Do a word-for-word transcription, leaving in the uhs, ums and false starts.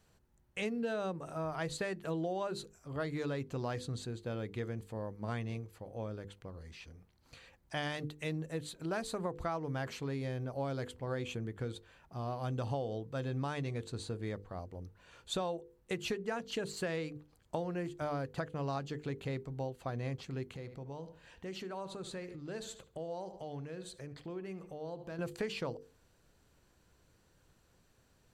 In the, uh, I said uh, laws regulate the licenses that are given for mining, for oil exploration. And in, it's less of a problem, actually, in oil exploration because uh, on the whole, but in mining it's a severe problem. So it should not just say owner, uh, technologically capable, financially capable. They should also say list all owners, including all beneficial